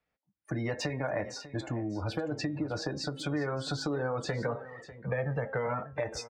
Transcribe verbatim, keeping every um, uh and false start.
Fordi jeg tænker, at hvis du har svært ved at tilgive dig selv, så, så, vil jeg jo, så sidder jeg jo og tænker, hvad er det, der gør, at